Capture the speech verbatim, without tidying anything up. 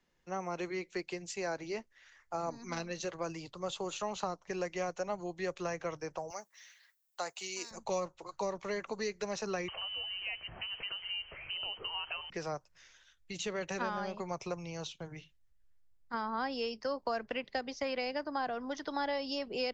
ना हमारे भी एक वैकेंसी आ रही है हम्म हम्म। मैनेजर वाली, तो मैं सोच रहा हूँ साथ के लगे आता है ना, वो भी अप्लाई कर देता हूँ मैं, ताकि हम्म। कॉर्पोरेट को भी एकदम ऐसे लाइट के साथ पीछे बैठे रहने में हाँ कोई मतलब नहीं है उसमें भी। हाँ हाँ, यही तो कॉर्पोरेट का भी सही रहेगा तुम्हारा। और मुझे तुम्हारा ये